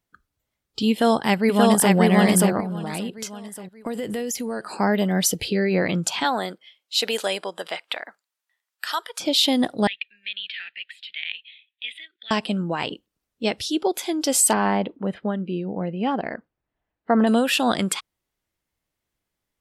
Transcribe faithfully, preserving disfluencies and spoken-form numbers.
Do you feel everyone feel is a winner in their own right? Or that those who work hard and are superior in talent should be labeled the victor? Competition, like many topics today, isn't black and white, yet people tend to side with one view or the other. From an emotional intelligence